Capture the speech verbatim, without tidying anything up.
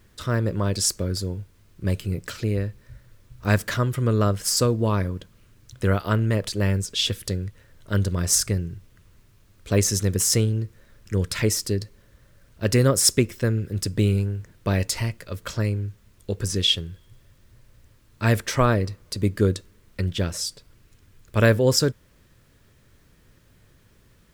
time at my disposal, making it clear, I have come from a love so wild, there are unmapped lands shifting under my skin, places never seen nor tasted. I dare not speak them into being by attack of claim or possession. I have tried to be good and just, but I have also